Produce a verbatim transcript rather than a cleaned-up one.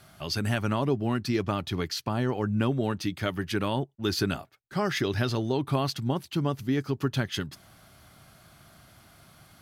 And have an auto warranty about to expire or no warranty coverage at all? Listen up. CarShield has a low-cost month-to-month vehicle protection